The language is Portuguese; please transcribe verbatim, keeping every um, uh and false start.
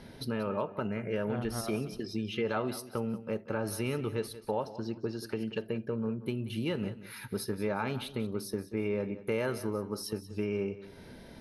na Europa, né? É onde as Aham. ciências em geral estão é, trazendo respostas e coisas que a gente até então não entendia, né? Você vê Einstein, você vê ali Tesla, você vê